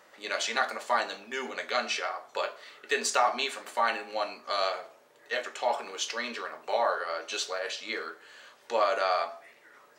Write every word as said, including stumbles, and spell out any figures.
You know, so you're not going to find them new in a gun shop. But it didn't stop me from finding one uh, after talking to a stranger in a bar uh, just last year. But uh,